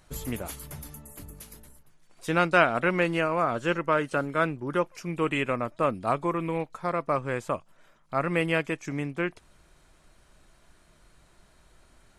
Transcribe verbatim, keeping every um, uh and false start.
좋습니다. 지난달 아르메니아와 아제르바이잔 간 무력 충돌이 일어났던 나고르노 카라바흐에서 아르메니아계 주민들